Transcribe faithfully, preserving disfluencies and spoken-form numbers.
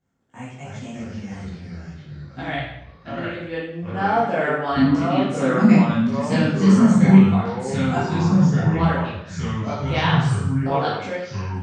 I I I can't I give you can't that. give you that. Alright, I'm gonna Alright. give you Alright. another one to answer. Another one. So this is three parts. So this is three Water, parts. So this is gas, three parts. electric, So